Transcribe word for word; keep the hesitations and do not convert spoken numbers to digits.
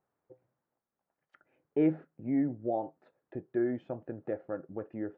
If you want to do something different with your